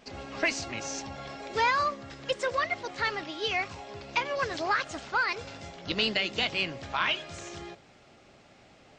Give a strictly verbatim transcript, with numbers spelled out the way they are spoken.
Christmas? Well, it's a wonderful time of the year. Everyone has lots of fun. You mean they get in fights?